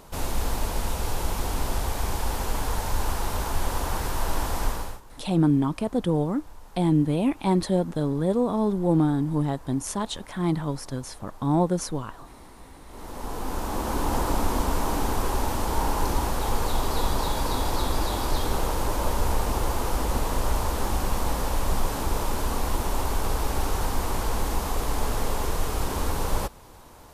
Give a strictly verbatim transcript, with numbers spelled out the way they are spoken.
Came a knock at the door, and there entered the little old woman who had been such a kind hostess for all this while.